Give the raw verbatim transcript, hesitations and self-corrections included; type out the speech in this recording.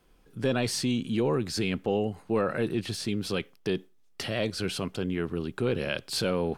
Then I see your example where it just seems like that tags are something you're really good at. So